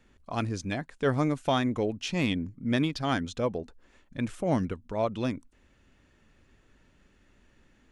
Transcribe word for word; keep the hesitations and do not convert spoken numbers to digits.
On his neck there hung a fine gold chain, many times doubled, and formed of broad length.